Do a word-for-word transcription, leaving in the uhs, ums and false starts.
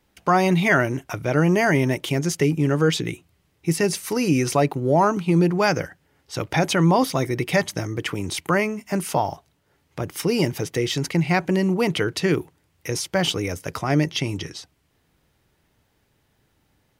Brian Heron, a veterinarian at Kansas State University. He says fleas like warm, humid weather, so pets are most likely to catch them between spring and fall. But flea infestations can happen in winter too, especially as the climate changes.